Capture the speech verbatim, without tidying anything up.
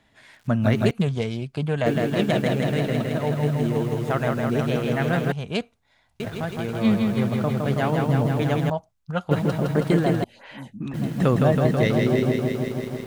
Mình nghĩ ít như vậy, kiểu như là là nếu giờ này mình mình mình ôn ôn nhiều thì sau này mình nghỉ hè năm đó nghỉ hè ít khó chịu rồi, nhưng mà không phải giấu nhau cái dấu mốc rất là đó chính là thường thường chị